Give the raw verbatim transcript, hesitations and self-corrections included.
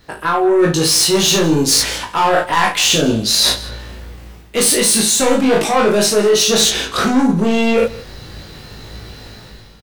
our decisions, our actions. It's, it's to so be a part of us that it's just who we